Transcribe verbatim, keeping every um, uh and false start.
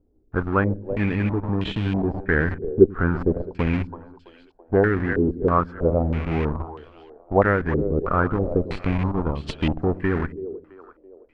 At length, in indignation and despair, the prince exclaimed, "Verily these gods that I abhor, what are they but idols of stone without speech or feeling?"